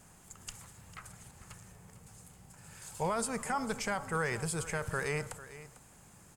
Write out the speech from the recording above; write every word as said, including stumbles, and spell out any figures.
Well, as we come to chapter eight, this is chapter eight.